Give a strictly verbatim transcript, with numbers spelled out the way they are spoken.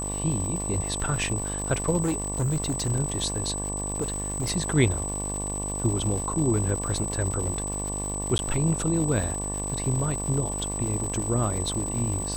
He, in his passion, had probably omitted to notice this, but Missus Greenow, who was more cool in her present temperament, was painfully aware that he might not be able to rise with ease.